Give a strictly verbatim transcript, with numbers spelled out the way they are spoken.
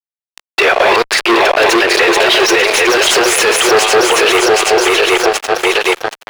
Der Ort gilt als ein ländliches Netzwerk.